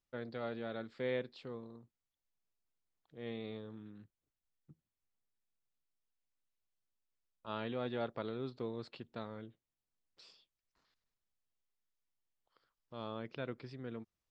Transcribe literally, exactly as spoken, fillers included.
También te va a llevar al Fercho. em, Ay, lo va a llevar para los dos, ¿qué tal? Ay, claro que sí me lo...